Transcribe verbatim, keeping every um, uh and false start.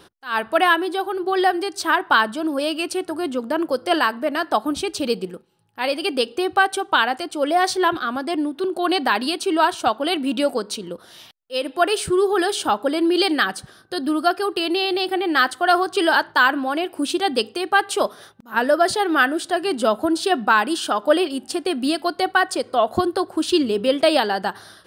তারপরে আমি যখন বললাম যে ছাড়, পাঁচজন হয়ে গেছে, তোকে যোগদান করতে লাগবে না, তখন সে ছেড়ে দিল। আর এদিকে দেখতেই পাচ্ছ পাড়াতে চলে আসলাম, আমাদের নতুন কনে দাঁড়িয়েছিল আর সকলের ভিডিও করছিল। এরপরে শুরু হলো সকলের মিলে নাচ। তো দুর্গাকেও টেনে এনে এখানে নাচ করা হচ্ছিল, আর তার মনের খুশিটা দেখতেই পাচ্ছ। ভালোবাসার মানুষটাকে যখন সে বাড়ির সকলের ইচ্ছেতে বিয়ে করতে পারছে, তখন তো খুশির লেভেলটাই আলাদা।